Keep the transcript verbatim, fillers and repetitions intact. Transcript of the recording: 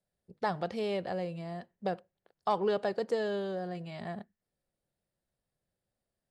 ต่างประเทศอะไรเงี้ยแบบออกเรือไปก็เจออะไรเงี้ย